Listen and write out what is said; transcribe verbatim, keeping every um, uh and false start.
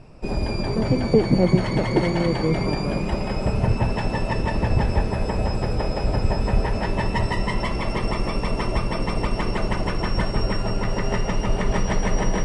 Nothing beats having Saag Paneer with summer.